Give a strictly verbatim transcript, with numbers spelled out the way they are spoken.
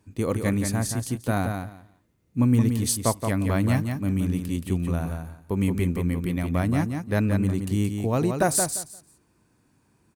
di organisasi kita memiliki stok yang banyak, memiliki jumlah pemimpin-pemimpin yang banyak, dan memiliki kualitas